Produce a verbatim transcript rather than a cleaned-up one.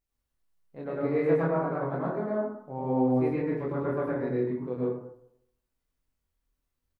en lo que es esa parte de la matemática o sientes que fue fuerza que te dificultó?